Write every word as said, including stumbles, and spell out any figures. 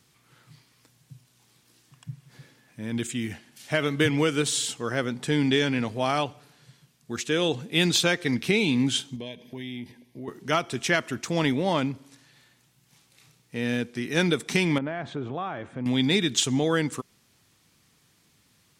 And if you haven't been with us or haven't tuned in in a while, we're still in Second Kings, but we got to chapter twenty-one at the end of King Manasseh's life, and we needed some more information.